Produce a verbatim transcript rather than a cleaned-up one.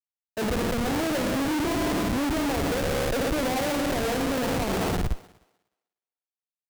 El personaje del clínico incluye a Moisés, es llevado al salón de la fama.